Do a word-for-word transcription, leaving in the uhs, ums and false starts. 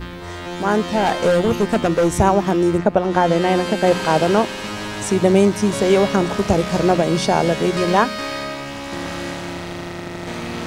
maanta ee wixii ka dambeeyay waxaan idinka balan qaadaynaa inaan ka qayb qaadano si dhamayntiisa iyo waxaan ku tari karnaba insha Allah biidnillah